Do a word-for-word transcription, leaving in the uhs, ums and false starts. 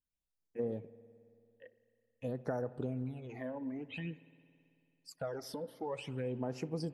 É, é, cara, pra mim realmente os caras são fortes, velho. Mas tipo assim,